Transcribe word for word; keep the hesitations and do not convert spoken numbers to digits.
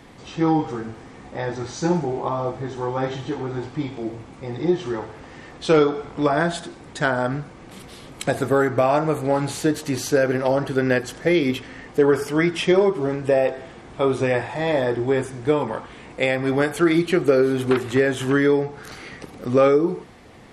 children as a symbol of his relationship with his people in Israel. So last time, at the very bottom of one sixty-seven and on to the next page, there were three children that Hosea had with Gomer. And we went through each of those with Jezreel, Lo,